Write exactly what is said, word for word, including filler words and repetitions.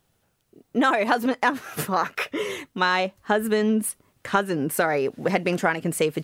No, husband... Oh, fuck. My husband's cousin, sorry, had been trying to conceive for